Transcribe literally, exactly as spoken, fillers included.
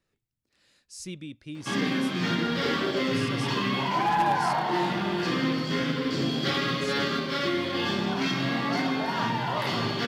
C B P states the